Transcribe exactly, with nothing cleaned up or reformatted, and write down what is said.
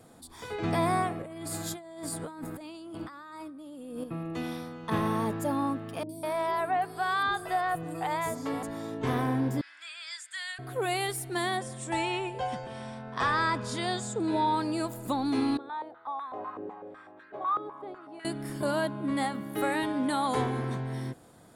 There is just one thing I need. I don't care about the presents underneath the Christmas tree. I just want you for my own, one thing you could never know.